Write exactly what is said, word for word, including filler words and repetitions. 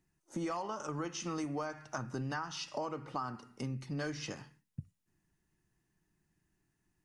Fiala originally worked at the Nash Auto Plant in Kenosha.